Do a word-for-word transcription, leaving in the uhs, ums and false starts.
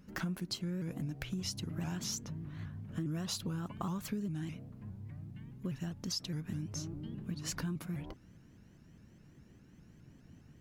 comforts her and the peace to rest, and rest well all through the night, without disturbance or discomfort.